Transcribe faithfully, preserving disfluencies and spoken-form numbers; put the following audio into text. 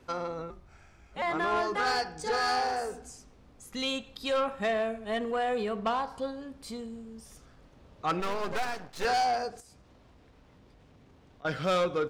and all that jazz. Slick your hair and wear your bottle shoes. I know that jazz. I heard that